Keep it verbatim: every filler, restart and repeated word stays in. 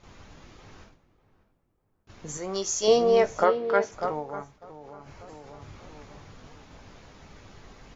занесение как Кострова.